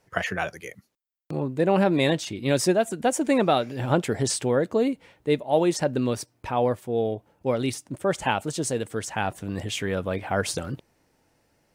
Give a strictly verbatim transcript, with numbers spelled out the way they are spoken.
pressured out of the game. Well, they don't have mana cheat. You know, so that's that's the thing about Hunter. Historically, they've always had the most powerful, or at least the first half, let's just say the first half in the history of like Hearthstone.